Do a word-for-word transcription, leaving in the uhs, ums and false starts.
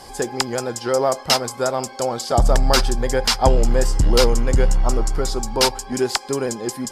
Take me on the drill, I promise that I'm throwing shots, I'm merchant, nigga. I won't miss, little nigga. I'm the principal, you the student. If you